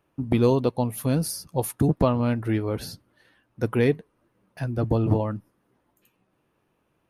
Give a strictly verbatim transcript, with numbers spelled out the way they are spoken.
Below the confluence of two permanent rivers, the Grade and the Bulbourne.